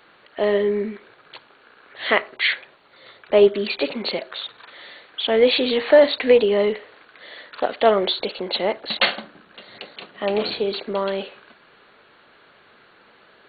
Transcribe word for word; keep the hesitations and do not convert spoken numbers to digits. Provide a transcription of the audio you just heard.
um, hatch baby stick insects. So this is the first video that I've done on stick insects, and this is my